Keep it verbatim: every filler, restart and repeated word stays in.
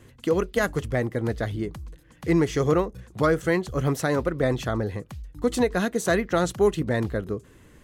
कि और क्या कुछ बैन करना चाहिए। इनमें शोहरों, बॉयफ्रेंड्स और हमसायों पर बैन शामिल हैं। कुछ ने कहा कि सारी ट्रांसपोर्ट ही बैन कर दो।